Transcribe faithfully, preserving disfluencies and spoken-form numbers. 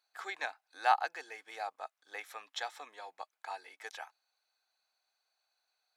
ꯑꯩꯈꯣꯏꯅ ꯂꯥꯛꯑꯒ ꯂꯩꯕ ꯌꯥꯕ ꯂꯩꯐꯝ ꯆꯥꯐꯝ ꯌꯥꯎꯕ ꯀꯥ ꯂꯩꯒꯗ꯭ꯔꯥ?